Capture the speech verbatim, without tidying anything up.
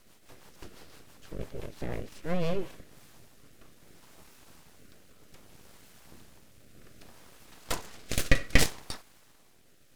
twenty-four thirty-three.